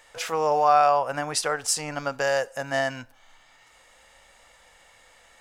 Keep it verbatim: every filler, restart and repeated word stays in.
for a little while, and then we started seeing him a bit, and then